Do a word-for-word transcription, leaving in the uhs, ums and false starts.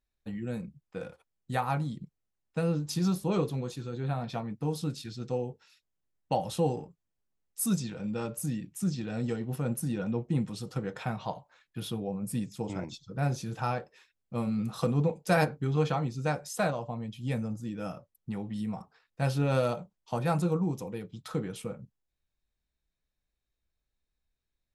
舆论的压力。但是其实所有中国汽车，就像小米，都是其实都饱受自己人的自己自己人有一部分自己人都并不是特别看好，就是我们自己做出来的汽车。嗯、但是其实它，嗯，很多东在比如说小米是在赛道方面去验证自己的牛逼嘛，但是好像这个路走的也不是特别顺。